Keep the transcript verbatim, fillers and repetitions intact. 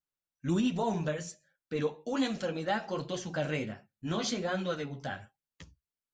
Louis Bombers, pero una enfermedad cortó su carrera, no llegando a debutar.